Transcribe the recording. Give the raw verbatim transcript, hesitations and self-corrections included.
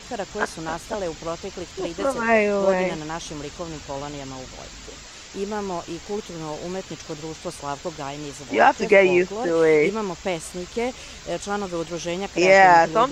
koje su nastale u proteklih trideset godina na našim likovnim kolonijama u Vojku. Imamo i kulturno-umetničko društvo Slavko Gajni iz Vojke, folklor. Imamo pesnike, članove udruženja kreativnih ljudi